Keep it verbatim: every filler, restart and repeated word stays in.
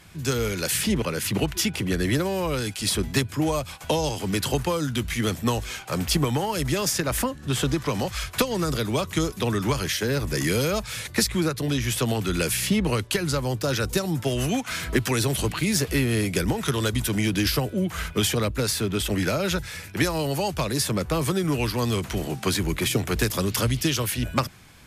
De la fibre, la fibre optique bien évidemment, qui se déploie hors métropole depuis maintenant un petit moment, eh bien c'est la fin de ce déploiement, tant en Indre-et-Loire que dans le Loir-et-Cher d'ailleurs. Qu'est-ce que vous attendez justement de la fibre? Quels avantages à terme pour vous et pour les entreprises, et également que l'on habite au milieu des champs ou sur la place de son village? Eh bien on va en parler ce matin, venez nous rejoindre pour poser vos questions peut-être à notre invité Jean-Philippe Martin.